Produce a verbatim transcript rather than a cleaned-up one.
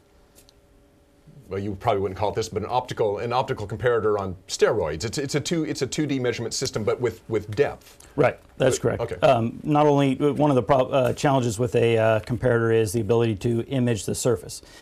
well, you probably wouldn't call it this, but an optical an optical comparator on steroids. It's it's a two it's a two D measurement system, but with with depth. Right, that's but, correct. Okay. Um, not only one of the pro uh, challenges with a uh, comparator is the ability to image the surface.